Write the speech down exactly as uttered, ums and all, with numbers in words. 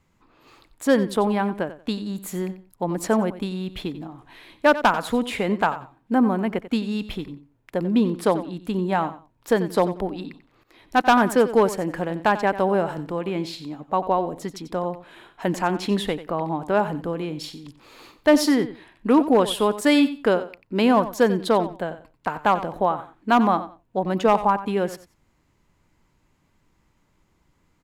正中央的第一支，我们称为第一品哦。要打出全岛，那么那个第一品的命中一定要正中不移。那当然，这个过程可能大家都会有很多练习哦，包括我自己都很常清水沟哦，都要很多练习。但是如果说这一个没有正中的打到的话，那么我们就要花第二